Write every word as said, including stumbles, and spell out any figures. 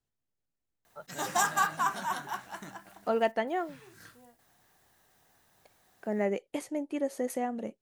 Olga Tañón. Con la de es mentiroso ese hambre.